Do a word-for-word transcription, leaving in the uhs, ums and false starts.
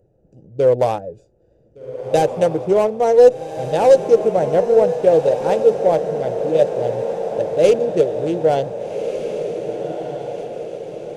they're live. That's number two on my list. And now let's get to my number one show that I'm just watching on G S N that they need to rerun.